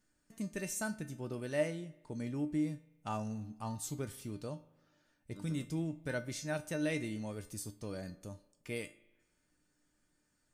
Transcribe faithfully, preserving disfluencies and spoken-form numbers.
interessante tipo dove lei, come i lupi, ha un, ha un super fiuto e quindi tu per avvicinarti a lei devi muoverti sotto vento, che